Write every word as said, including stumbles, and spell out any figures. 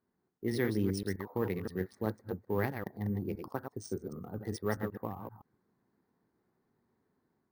Iserley's recordings reflect the breadth and the eclecticism of his repertoire.